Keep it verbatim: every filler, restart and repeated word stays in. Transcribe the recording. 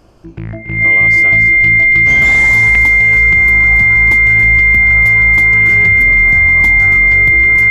Talassa.